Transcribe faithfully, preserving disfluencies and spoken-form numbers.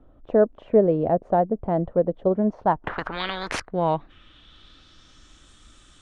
chirped shrilly outside the tent where the children slept with one old squaw.